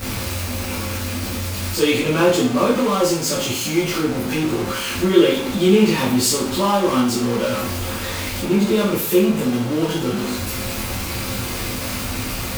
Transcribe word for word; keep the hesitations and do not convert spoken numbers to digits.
So you can imagine mobilising such a huge group of people. Really, you need to have your supply lines in order. You need to be able to feed them and water them.